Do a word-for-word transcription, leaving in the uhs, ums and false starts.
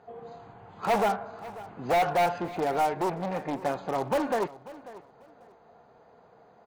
خدا ذات داسې چې هغه ډېر مینه کوي تاسو سره. بل دی